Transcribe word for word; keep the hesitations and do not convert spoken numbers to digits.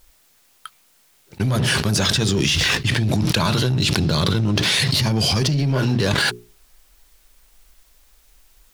Man, man sagt ja so, ich, ich bin gut da drin, ich bin da drin und ich habe heute jemanden, der